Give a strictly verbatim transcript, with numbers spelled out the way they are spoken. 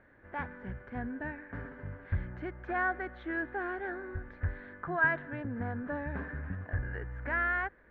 that September. To tell the truth, I don't quite remember the sky.